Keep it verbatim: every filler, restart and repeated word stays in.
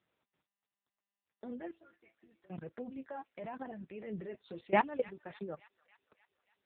Un dels objectius de la República era garantir el dret social a l'educació.